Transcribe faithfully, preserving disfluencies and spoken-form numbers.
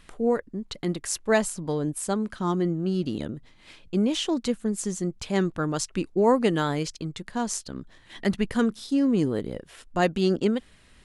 important and expressible in some common medium, initial differences in temper must be organized into custom and become cumulative by being imitated